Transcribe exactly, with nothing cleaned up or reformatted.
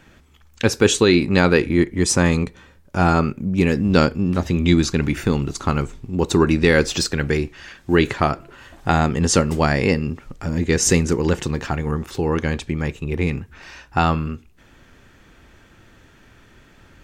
especially now that you're saying, um, you know, no, nothing new is going to be filmed. It's kind of what's already there. It's just going to be recut um, in a certain way. And I guess scenes that were left on the cutting room floor are going to be making it in. Um,